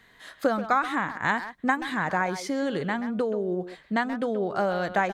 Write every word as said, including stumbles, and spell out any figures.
เฟืองก็หานั่งหารายชื่อหรือนั่งดูนั่งดูเอ่อราย